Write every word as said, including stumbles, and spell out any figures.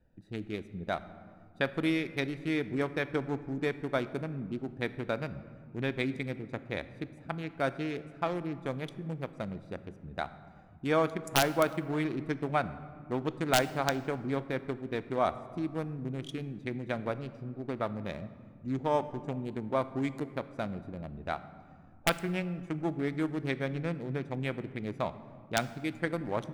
제기했습니다. 제프리 게리시 무역대표부 부대표가 이끄는 미국 대표단은 오늘 베이징에 도착해 십삼 일까지 사흘 일정의 실무 협상을 시작했습니다. 이어 십사 일과 십오 일 이틀 동안 로버트 라이트하이저 무역대표부 대표와 스티븐 무누신 재무장관이 중국을 방문해 류허 부총리 등과 고위급 협상을 진행합니다. 화춘잉 중국 외교부 대변인은 오늘 정례 브리핑에서 양측이 최근 워싱턴